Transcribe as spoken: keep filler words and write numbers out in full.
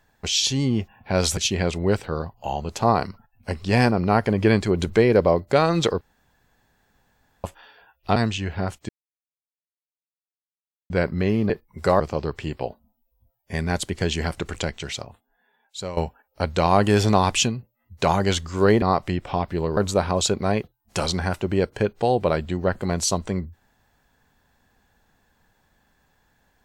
she has she has with her all the time. Again, I'm not going to get into a debate about guns or times you have to that may guard with other people, and that's because you have to protect yourself. So a dog is an option. Dog is great, not be popular. Guards the house at night. Doesn't have to be a pit bull, but I do recommend something